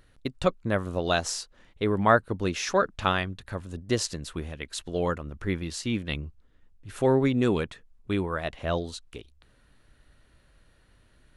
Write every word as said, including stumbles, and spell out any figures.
It took, nevertheless, a remarkably short time to cover the distance we had explored on the previous evening. Before we knew it, we were at Hell's Gate.